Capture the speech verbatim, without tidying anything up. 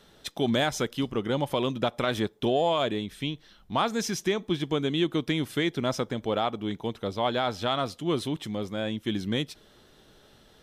Começa aqui o programa falando da trajetória, enfim, mas nesses tempos de pandemia, o que eu tenho feito nessa temporada do Encontro Casual, aliás, já nas duas últimas, né, infelizmente,